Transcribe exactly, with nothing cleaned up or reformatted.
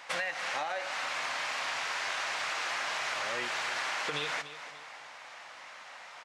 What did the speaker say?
ね。はい。はい。組み組み。